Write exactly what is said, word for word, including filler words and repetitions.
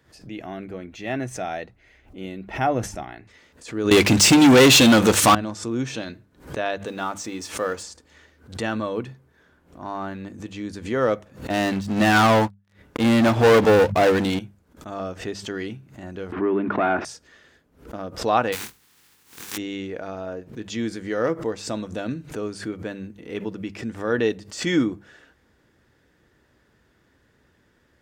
the ongoing genocide in Palestine. It's really a continuation of the final solution that the Nazis first demoed on the Jews of Europe, and now, in a horrible irony of history and of ruling class uh, plotting, the uh, the Jews of Europe, or some of them, those who have been able to be converted to